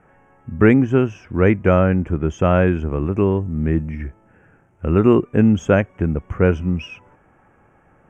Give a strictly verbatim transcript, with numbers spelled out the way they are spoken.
brings us right down to the size of a little midge, a little insect in the presence